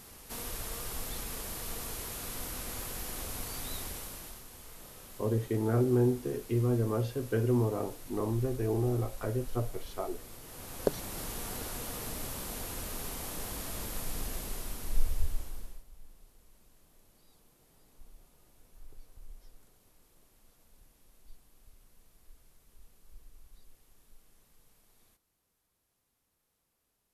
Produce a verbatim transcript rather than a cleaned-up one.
Originalmente iba a llamarse Pedro Morán, nombre de una de las calles transversales.